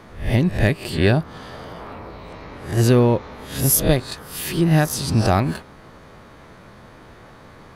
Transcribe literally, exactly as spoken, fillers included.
Handpack hier. Also, Respekt. Vielen herzlichen Dank.